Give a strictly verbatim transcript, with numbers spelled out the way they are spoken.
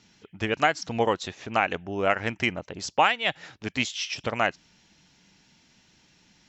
дев'ятнадцятому році в фіналі були Аргентина та Іспанія, у дві тисячі чотирнадцятому